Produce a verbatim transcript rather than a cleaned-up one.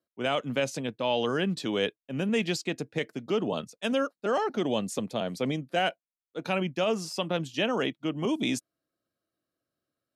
without investing a dollar into it, and then they just get to pick the good ones. And there there are good ones sometimes. I mean, that economy does sometimes generate good movies.